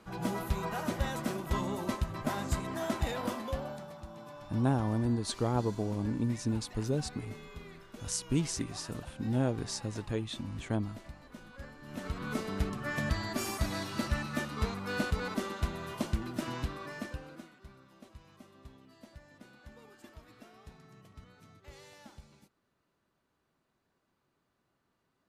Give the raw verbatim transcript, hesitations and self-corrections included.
And now an indescribable uneasiness possessed me, a species of nervous hesitation and tremor.